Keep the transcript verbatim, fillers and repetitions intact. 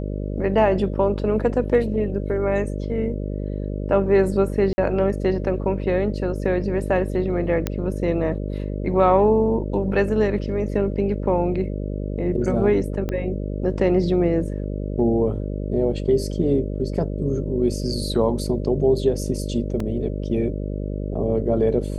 Verdade, o ponto nunca tá perdido, por mais que talvez você já não esteja tão confiante ou seu adversário seja melhor do que você, né? Igual o, o brasileiro que venceu no ping-pong. Ele Exato. Provou isso também no tênis de mesa. Boa. Eu acho que é isso que... Por isso que a, o, esses jogos são tão bons de assistir também, né? Porque a galera